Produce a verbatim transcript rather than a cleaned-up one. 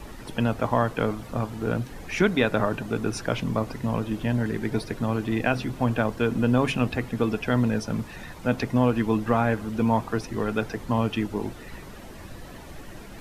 it's been at the heart of, of the, should be at the heart of the discussion about technology generally, because technology, as you point out, the, the notion of technical determinism, that technology will drive democracy or that technology will